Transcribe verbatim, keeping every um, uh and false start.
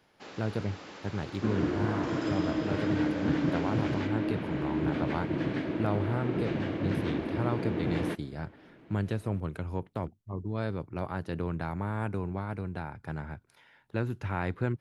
เราจะไปจากไหนอีก หมื่นห้า เราแบบเราจะไปหาจากไหนแต่ว่าเราต้องห้ามเก็บของน้องนะแบบว่าเราห้ามเก็บเด็กในสีถ้าเราเก็บเด็กในสีอะมันจะส่งผลกระทบต่อเราด้วยแบบเราอาจจะโดนดราม่าโดนว่าโดนด่ากันนะครับแล้วสุดท้ายเพื่อน